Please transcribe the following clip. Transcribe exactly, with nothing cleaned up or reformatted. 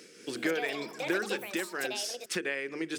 was good, and there's a difference today. Let me just